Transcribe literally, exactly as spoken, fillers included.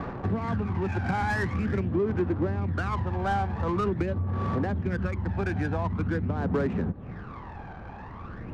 problems with the tires, keeping them glued to the ground, bouncing around a little bit, and that's going to take the footages off the good vibration.